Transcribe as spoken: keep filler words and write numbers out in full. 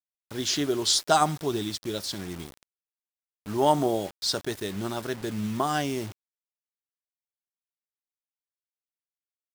riceve lo stampo dell'ispirazione divina. L'uomo, sapete, non avrebbe mai